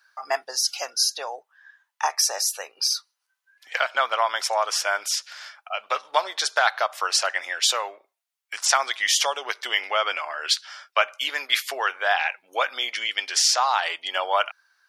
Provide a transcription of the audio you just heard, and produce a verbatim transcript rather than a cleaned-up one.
members can still access things. Yeah, no, that all makes a lot of sense. Uh, but let me just back up for a second here. So it sounds like you started with doing webinars, but even before that, what made you even decide, you know what,